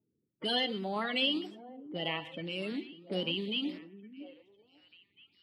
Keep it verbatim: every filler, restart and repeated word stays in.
Good morning, good afternoon, good evening.